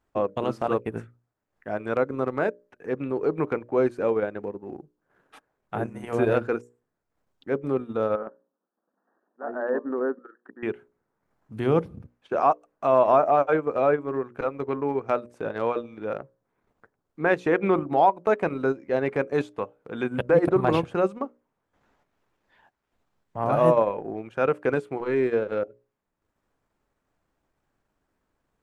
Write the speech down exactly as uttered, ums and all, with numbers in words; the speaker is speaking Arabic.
اه خلاص على بالظبط. كده. يعني راجنر مات، ابنه ابنه كان كويس قوي يعني برضو. عني الس- واحد. اخر س- ابنه ال لا ابنه ابنه الكبير. بيورن. ش- اه اه آي- آي- ايفر والكلام ده كله هلس يعني. هو ال... ماشي، ابنه المعاق ده كان لز... يعني كان قشطه، اللي التاني الباقي كان دول مشى ملهمش لازمه. مع واحد. اه ومش عارف كان اسمه ايه.